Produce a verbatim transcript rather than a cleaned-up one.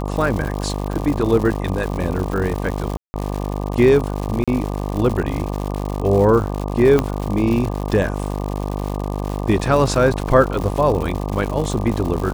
climax could be delivered in that manner very effectively. Give me liberty, or give me death. The italicized part of the following might also be delivered